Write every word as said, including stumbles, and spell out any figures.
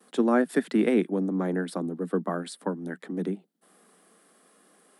July of fifty-eight when the miners on the river bars formed their committee.